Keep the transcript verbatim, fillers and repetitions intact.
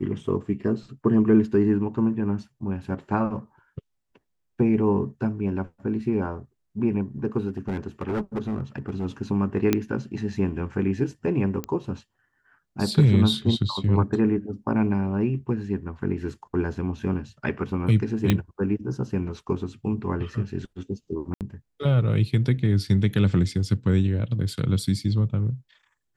filosóficas. Por ejemplo, el estoicismo que mencionas, muy acertado, pero también la felicidad viene de cosas diferentes para las personas. Hay personas que son materialistas y se sienten felices teniendo cosas. Hay Sí, personas sí, que no eso es son cierto. materialistas para nada y pues se sienten felices con las emociones. Hay personas Hay, que se hay, sienten felices haciendo las cosas puntuales y ajá, así sucesivamente. claro, hay gente que siente que la felicidad se puede llegar, de eso el estoicismo también.